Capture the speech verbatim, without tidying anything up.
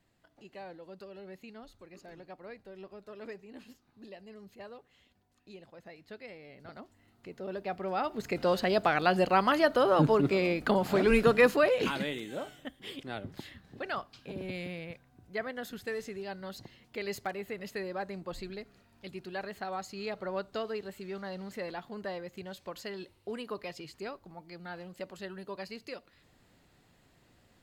Y claro, luego todos los vecinos, porque sabes lo que aprobó, y todos, luego todos los vecinos le han denunciado y el juez ha dicho que no, no, que todo lo que ha aprobado, pues que todos haya pagar las derramas y a todo, porque como fue el único que fue... Haber ido. Claro. Bueno, eh, llámenos ustedes y díganos qué les parece en este debate imposible. El titular rezaba así: aprobó todo y recibió una denuncia de la Junta de Vecinos por ser el único que asistió. ¿Como que una denuncia por ser el único que asistió?